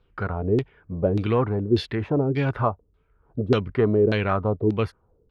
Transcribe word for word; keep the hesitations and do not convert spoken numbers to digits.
کرانے Bangalore railway station آ گیا تھا، جبکہ میرا ارادہ تو بس